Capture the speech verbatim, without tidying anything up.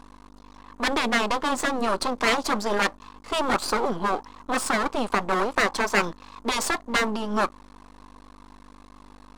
Vấn đề này đã gây ra nhiều tranh cãi trong dư luận khi một số ủng hộ, một số thì phản đối và cho rằng đề xuất đang đi ngược